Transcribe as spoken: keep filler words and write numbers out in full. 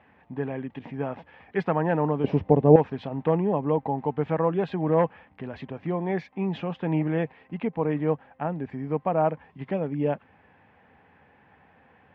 de la electricidad. Esta mañana uno de sus portavoces, Antonio, habló con COPE Ferrol y aseguró que la situación es insostenible y que por ello han decidido parar y que cada día